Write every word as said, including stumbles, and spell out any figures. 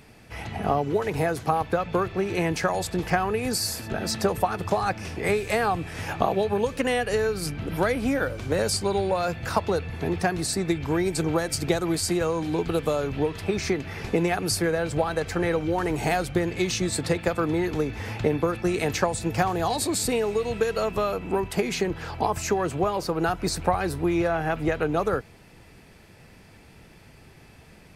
A warning has popped up, Berkeley and Charleston counties. That's till five o'clock a m Uh, what we're looking at is right here, this little uh, couplet. Anytime you see the greens and reds together, we see a little bit of a rotation in the atmosphere. That is why that tornado warning has been issued, so take cover immediately in Berkeley and Charleston County. Also seeing a little bit of a rotation offshore as well, so would not be surprised we uh, have yet another